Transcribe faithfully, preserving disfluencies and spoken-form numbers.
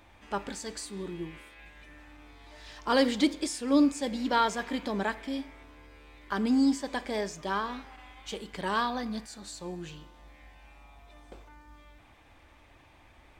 paprsek Súrjův. Ale vždyť i slunce bývá zakryto mraky a nyní se také zdá, že i krále něco souží.